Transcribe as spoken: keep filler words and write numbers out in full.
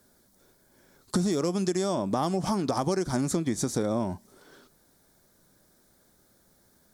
그래서 여러분들이요 마음을 확 놔버릴 가능성도 있었어요.